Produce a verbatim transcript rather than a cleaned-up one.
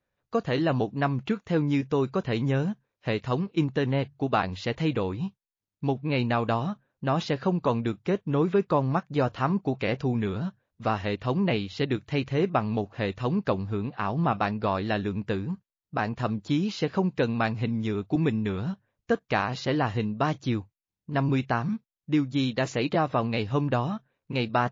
Có thể là một năm trước theo như tôi có thể nhớ, hệ thống Internet của bạn sẽ thay đổi. Một ngày nào đó, nó sẽ không còn được kết nối với con mắt do thám của kẻ thù nữa, và hệ thống này sẽ được thay thế bằng một hệ thống cộng hưởng ảo mà bạn gọi là lượng tử. Bạn thậm chí sẽ không cần màn hình nhựa của mình nữa, tất cả sẽ là hình ba chiều. năm mươi tám. Điều gì đã xảy ra vào ngày hôm đó, ngày ba